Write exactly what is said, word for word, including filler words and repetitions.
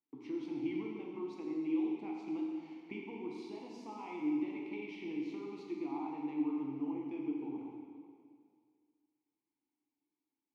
and he remembers that in the Old Testament, people were set aside in dedication and service to God, and they were anointed with oil.